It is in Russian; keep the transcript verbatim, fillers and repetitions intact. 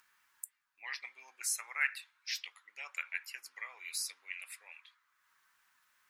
Можно было бы соврать, что когда-то отец брал ее с собой на фронт.